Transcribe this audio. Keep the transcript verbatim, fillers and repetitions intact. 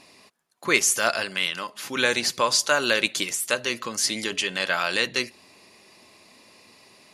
Questa, almeno, fu la risposta alla richiesta del Consiglio generale del